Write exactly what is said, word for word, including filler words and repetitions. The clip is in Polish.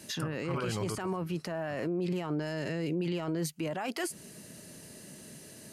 jakieś niesamowite miliony, miliony zbiera i to jest